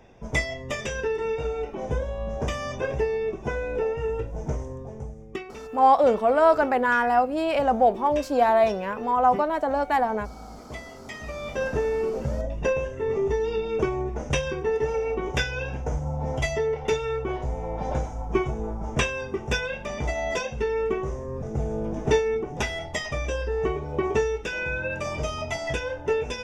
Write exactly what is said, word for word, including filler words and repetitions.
มออื่นเขาเลิกกันไปนานแล้วพี่ไอ้ระบบห้องเชียร์อะไรอย่างเงี้ยมอเราก็น่าจะเลิกได้แล้วนะ